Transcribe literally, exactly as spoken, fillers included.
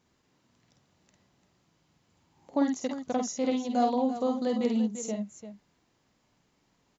мультик про сиреноголового в лабиринте